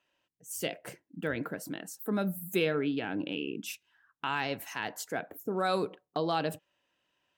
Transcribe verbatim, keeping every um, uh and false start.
sick during Christmas from a very young age. I've had strep throat, a lot of